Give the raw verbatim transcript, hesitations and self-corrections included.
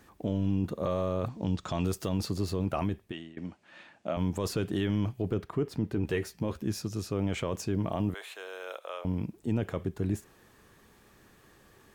und, äh, und kann das dann sozusagen damit beheben. Ähm, was halt eben Robert Kurz mit dem Text macht, ist sozusagen, er schaut sich eben an, welche ähm, innerkapitalistischen